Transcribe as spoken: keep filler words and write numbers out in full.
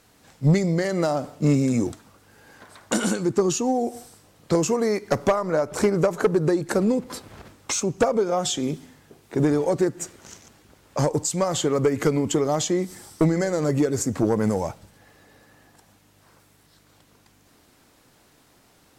ממנה יהיו. ותרשו, תרשו לי הפעם להתחיל דווקא בדייקנות פשוטה ברש"י, כדי לראות את העוצמה של הדייקנות של רש"י, וממנה נגיע לסיפור המנורה.